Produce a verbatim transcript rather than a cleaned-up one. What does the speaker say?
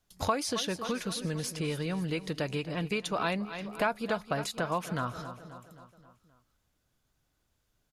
Das preußische Kultusministerium legte dagegen ein Veto ein, gab jedoch bald darauf nach.